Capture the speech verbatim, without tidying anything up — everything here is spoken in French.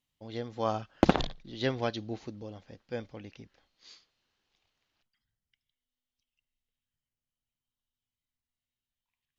Donc, j'aime voir, j'aime voir du beau football en fait, peu importe l'équipe.